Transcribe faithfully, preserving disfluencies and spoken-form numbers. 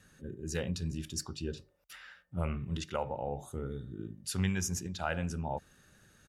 sehr intensiv diskutiert. Und ich glaube auch, zumindest in Teilen sind wir auf